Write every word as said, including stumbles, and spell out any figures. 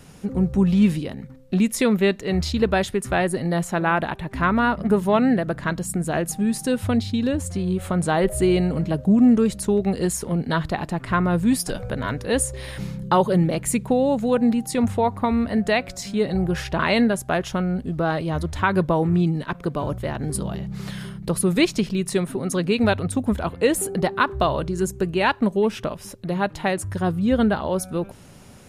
und Bolivien. Lithium wird in Chile beispielsweise in der Salar de Atacama gewonnen, der bekanntesten Salzwüste von Chiles, die von Salzseen und Lagunen durchzogen ist und nach der Atacama-Wüste benannt ist. Auch in Mexiko wurden Lithiumvorkommen entdeckt, hier in Gestein, das bald schon über ja, so Tagebauminen abgebaut werden soll. Doch so wichtig Lithium für unsere Gegenwart und Zukunft auch ist, der Abbau dieses begehrten Rohstoffs, der hat teils gravierende Auswirkungen